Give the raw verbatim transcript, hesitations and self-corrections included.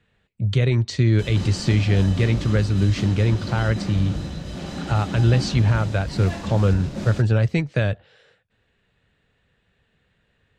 getting to a decision, getting to resolution, getting clarity, uh, unless you have that sort of common reference. And I think that